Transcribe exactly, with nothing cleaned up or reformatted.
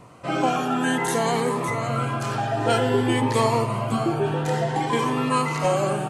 Hold me tight, let me go in my heart.